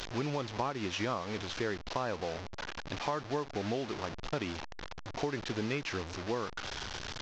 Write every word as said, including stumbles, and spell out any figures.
When one's body is young, it is very pliable, and hard work will mold it like putty, according to the nature of the work.